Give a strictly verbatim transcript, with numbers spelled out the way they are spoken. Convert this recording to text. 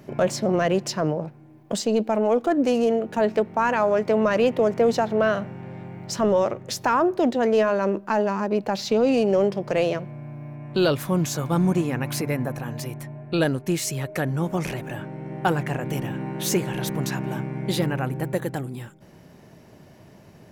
o el seu marit s'ha mort. O sigui, per molt que et diguin que el teu pare o el teu marit o el teu germà s'ha mort, estàvem tots allí a l'habitació i no ens ho creiem. L'Alfonso va morir en accident de trànsit. La notícia que no vol rebre. A la carretera, siga responsable. Generalitat de Catalunya.